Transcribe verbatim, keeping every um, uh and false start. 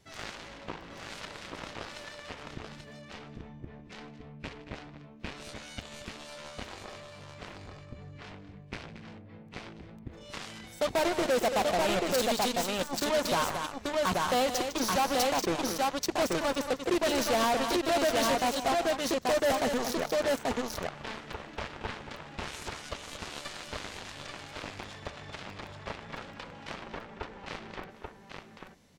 quarenta e dois apartamentos divididos em duas alas. A sede usava de possui uma vista privilegiada de toda a vegetação, toda a vegetação de toda essa região.